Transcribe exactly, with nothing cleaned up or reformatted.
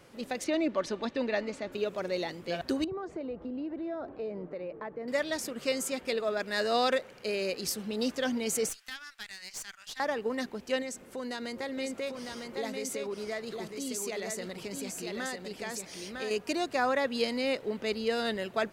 Satisfacción y por supuesto un gran desafío por delante. Tuvimos el equilibrio entre atender las urgencias que el gobernador eh, y sus ministros necesitaban para desarrollar algunas cuestiones fundamentalmente, fundamentalmente las de seguridad y justicia, las, las emergencias climáticas. Las emergencias climáticas. Eh, creo que ahora viene un periodo en el cual